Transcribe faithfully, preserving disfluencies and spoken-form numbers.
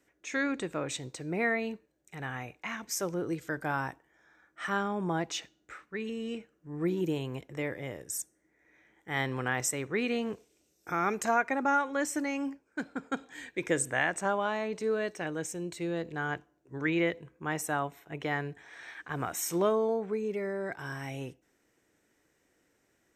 true devotion to Mary, and I absolutely forgot how much pre-reading there is. And when I say reading, I'm talking about listening, because that's how I do it. I listen to it, not read it myself. Again, I'm a slow reader. I